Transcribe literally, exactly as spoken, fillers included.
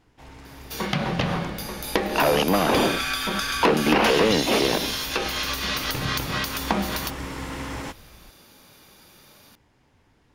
Además, con diferencia.